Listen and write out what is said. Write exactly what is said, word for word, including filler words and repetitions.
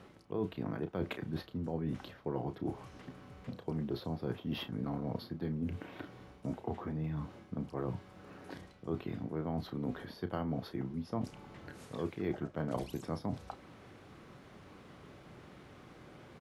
Ok, on a les packs de skin Borbelik pour le retour. trois mille deux cents ça affiche, mais normalement c'est deux mille. Donc on connaît, hein. Donc voilà. Ok, on va voir en dessous. Donc séparément c'est huit cents. Ok, avec le planeur au prix de cinq cents.